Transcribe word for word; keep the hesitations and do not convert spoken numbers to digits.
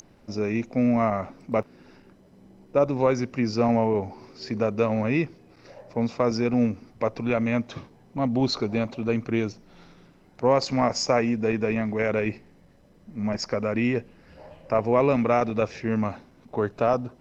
aí com a dado voz e prisão ao cidadão aí, fomos fazer um patrulhamento, uma busca dentro da empresa, próximo à saída aí da Anhanguera aí, uma escadaria, estava o alambrado da firma cortado.